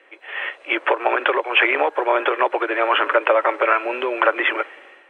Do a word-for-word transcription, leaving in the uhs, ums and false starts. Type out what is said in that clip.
y por momentos lo conseguimos, por momentos no, porque teníamos enfrente a la campeona del mundo, un grandísimo